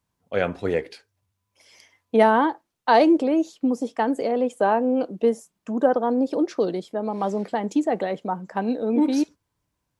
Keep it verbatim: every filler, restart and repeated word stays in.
eurem Projekt? Ja, eigentlich muss ich ganz ehrlich sagen, bist du da dran nicht unschuldig, wenn man mal so 'n kleinen Teaser gleich machen kann irgendwie. Gut.